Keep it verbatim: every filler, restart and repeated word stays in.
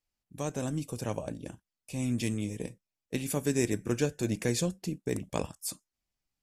Va dall'amico Travaglia, che è ingegnere, e gli fa vedere il progetto di Caisotti per il palazzo.